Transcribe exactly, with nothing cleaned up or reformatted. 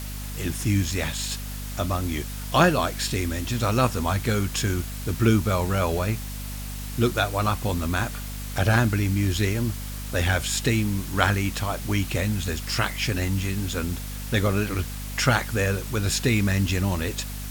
enthusiasts among you. I like steam engines, I love them. I go to the Bluebell Railway, look that one up on the map. At Amberley Museum they have steam rally type weekends, there's traction engines, and they've got a little track there with a steam engine on it.